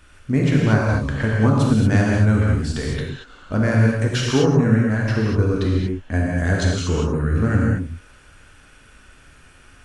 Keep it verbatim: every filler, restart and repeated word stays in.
Major Lapland had once been a man of note in the state, a man of extraordinary natural ability and as extraordinary learning.